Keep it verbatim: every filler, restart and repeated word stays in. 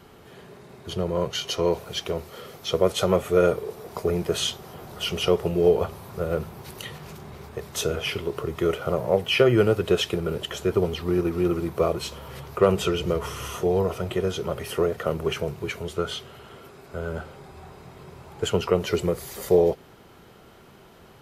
There's no marks at all, it's gone. So by the time I've uh, cleaned this with some soap and water, um, it uh, should look pretty good. And I'll, I'll show you another disc in a minute, because the other one's really, really, really bad. It's Gran Turismo four, I think it is. It might be three. I can't remember which one. Which one's this? Uh, this one's Gran Turismo four.